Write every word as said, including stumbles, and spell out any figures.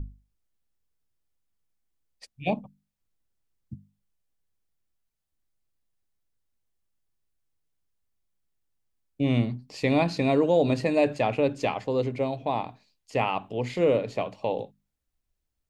Siap.嗯，行啊，行啊。如果我们现在假设甲说的是真话，甲不是小偷，